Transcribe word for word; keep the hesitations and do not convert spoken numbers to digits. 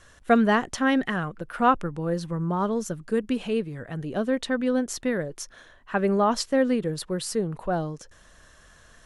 From that time out, the Cropper Boys were models of good behavior, and the other turbulent spirits, having lost their leaders, were soon quelled.